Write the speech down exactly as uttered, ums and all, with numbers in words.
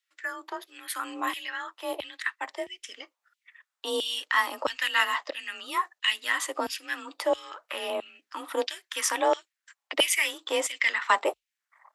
productos no son más elevados que en otras partes de Chile. Y ah, en cuanto a la gastronomía, allá se consume mucho eh, un fruto que solo crece ahí, que es el calafate.